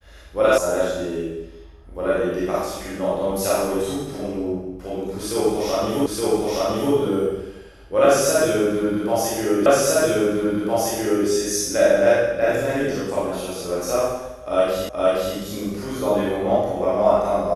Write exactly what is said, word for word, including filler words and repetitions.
Voilà, ça lâche des, voilà, des, des particules dans, dans le cerveau et tout pour nous, pour nous pousser au prochain niveau, pousser au prochain niveau de, voilà, c'est ça de, de, de penser que, c'est ça de, de, de penser que c'est l'adrénaline, la, la, je crois bien sûr, ça doit être ça, euh, qui, euh, qui, qui nous pousse dans des moments pour vraiment atteindre